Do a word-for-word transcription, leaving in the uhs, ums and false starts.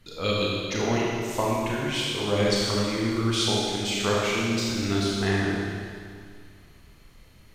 of the joint functors arise from universal constructions in this manner.